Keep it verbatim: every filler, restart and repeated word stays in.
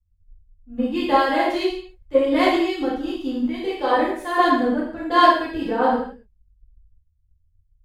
मिगी डर ऐ जे तेलै दियें मतियें कीमतें दे कारण साढ़ा नगद भंडार घटी जाह्ग।